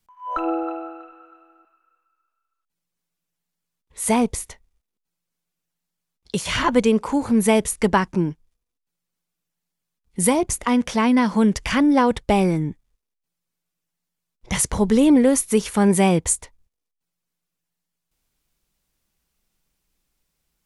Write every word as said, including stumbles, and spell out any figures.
Selbst. Ich habe den Kuchen selbst gebacken. Selbst ein kleiner Hund kann laut bellen. Das Problem löst sich von selbst.